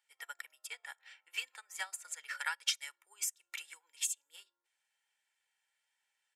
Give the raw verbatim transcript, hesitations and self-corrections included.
этого комитета Винтон взялся за лихорадочные поиски приемных семей